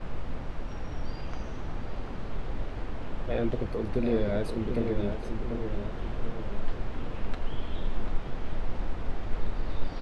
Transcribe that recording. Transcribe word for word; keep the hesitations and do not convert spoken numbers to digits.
يعني انت كنت قلت لي عايز كمبيوتر جديد.